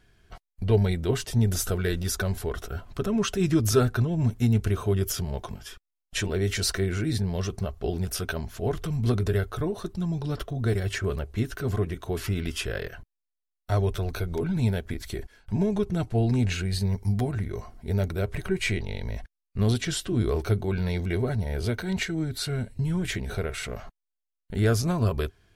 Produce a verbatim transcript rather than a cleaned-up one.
Дома и дождь не доставляет дискомфорта, потому что идет за окном и не приходится мокнуть. Человеческая жизнь может наполниться комфортом благодаря крохотному глотку горячего напитка вроде кофе или чая. А вот алкогольные напитки могут наполнить жизнь болью, иногда приключениями, но зачастую алкогольные вливания заканчиваются не очень хорошо. Я знал об этом.